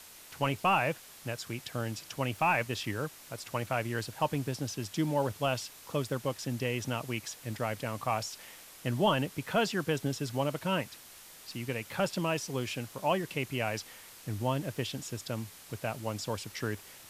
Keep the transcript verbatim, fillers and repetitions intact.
twenty-five. NetSuite turns twenty-five this year. That's twenty-five years of helping businesses do more with less, close their books in days, not weeks, and drive down costs. And one, because your business is one of a kind. So you get a customized solution for all your K P Is and one efficient system with that one source of truth.